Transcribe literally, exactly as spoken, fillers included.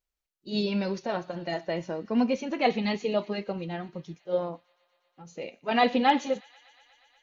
Y me gusta bastante hasta eso. Como que siento que al final sí lo pude combinar un poquito, no sé. Bueno, al final sí es